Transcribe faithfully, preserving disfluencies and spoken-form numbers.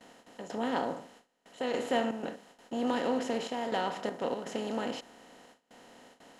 as well. So it's um you might also share laughter, but also you might